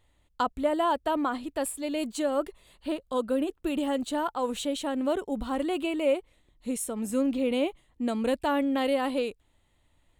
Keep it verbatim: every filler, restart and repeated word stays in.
आपल्याला आता माहीत असलेले जग हे अगणित पिढ्यांच्या अवशेषांवर उभारले गेले हे समजून घेणे नम्रता आणणारे आहे.